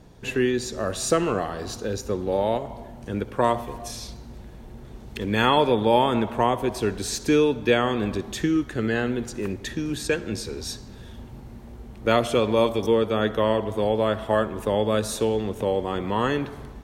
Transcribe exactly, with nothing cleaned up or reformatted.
Entries are summarized as the law and the prophets. And now the law and the prophets are distilled down into two commandments in two sentences. Thou shalt love the Lord thy God with all thy heart, and with all thy soul, and with all thy mind.